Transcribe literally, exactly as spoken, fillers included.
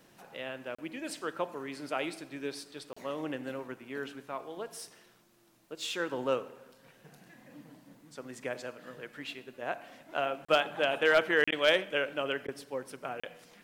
And uh, we do this for a couple of reasons. I used to do this just alone, and then over the years we thought, well, let's let's share the load. Some of these guys haven't really appreciated that, uh, but uh, they're up here anyway. They're, no, they're good sports about it.